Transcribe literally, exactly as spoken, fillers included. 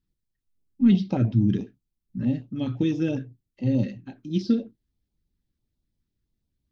uma ditadura, né? Uma coisa, é, isso